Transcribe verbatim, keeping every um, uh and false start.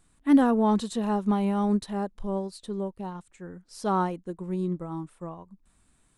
And I wanted to have my own tadpoles to look after, sighed the green-brown frog.